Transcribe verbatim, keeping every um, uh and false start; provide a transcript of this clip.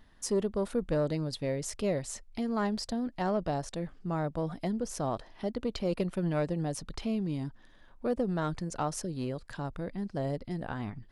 suitable for building was very scarce, and limestone, alabaster, marble, and basalt had to be taken from northern Mesopotamia, where the mountains also yield copper and lead and iron.